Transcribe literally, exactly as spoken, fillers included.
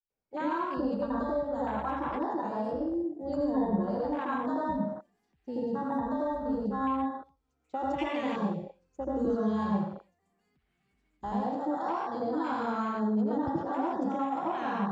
Đó, thì đồng tu là quan trọng nhất là cái linh hồn của cái làm tông. Thì trong làm tông thì cho cho chanh này, cho đường này. Đấy, cho ớt, nếu mà nếu mà thích ớt thì cho ớt vào.